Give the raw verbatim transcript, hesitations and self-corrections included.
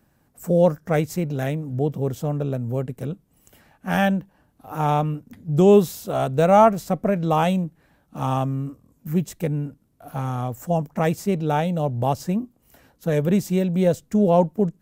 four tri-seed line both horizontal and vertical, and um, those uh, there are separate line um, which can uh, form tri-seed line or busing. So every C L B has two output